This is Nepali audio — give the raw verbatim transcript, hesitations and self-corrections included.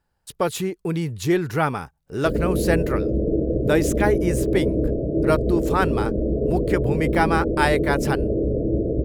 त्यसपछि उनी jail drama Lucknow central, the sky is pink र तुफानमा मुख्य भूमिकामा आएका छन्।